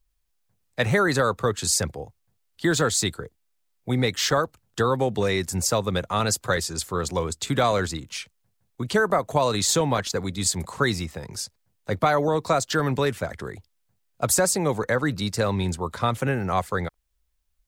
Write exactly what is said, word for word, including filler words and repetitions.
At Harry's, our approach is simple. Here's our secret. We make sharp, durable blades and sell them at honest prices for as low as two dollars each. We care about quality so much that we do some crazy things, like buy a world-class German blade factory. Obsessing over every detail means we're confident in offering